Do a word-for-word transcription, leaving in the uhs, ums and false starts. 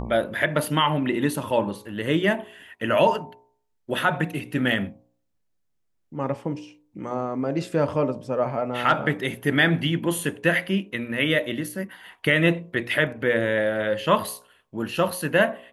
ب- بحب اسمعهم لإليسا خالص، اللي هي العقد وحبة اهتمام. ما اعرفهمش، ما ماليش فيها خالص بصراحة حبة انا. اهتمام دي بص بتحكي ان هي اليسا كانت بتحب آه، شخص، والشخص ده